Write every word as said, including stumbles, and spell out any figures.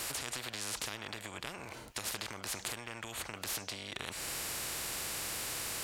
ganz herzlich für dieses kleine Interview bedanken, dass wir dich mal ein bisschen kennenlernen durften, ein bisschen die